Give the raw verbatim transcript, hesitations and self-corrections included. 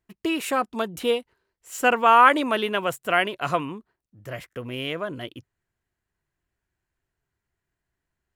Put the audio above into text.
टीशाप् मध्ये सर्वाणि मलिनवस्त्राणि अहं द्रष्टुमेव न इच्छामि।